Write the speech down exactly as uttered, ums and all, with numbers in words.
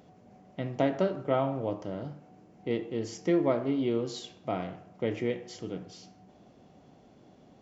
entitled Groundwater it is still widely used by graduate students